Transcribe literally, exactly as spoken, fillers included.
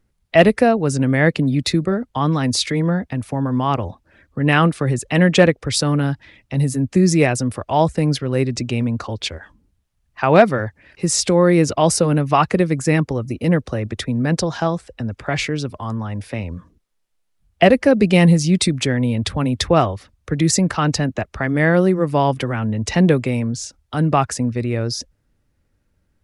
Etika was an American YouTuber, online streamer, and former model, renowned for his energetic persona and his enthusiasm for all things related to gaming culture. However, his story is also an evocative example of the interplay between mental health and the pressures of online fame. Etika began his YouTube journey in twenty twelve, producing content that primarily revolved around Nintendo games, unboxing videos,